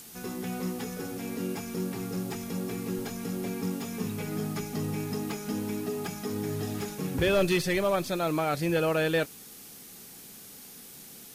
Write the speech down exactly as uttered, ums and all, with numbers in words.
Bé, doncs i seguim avançant al magazín de l'Hora L.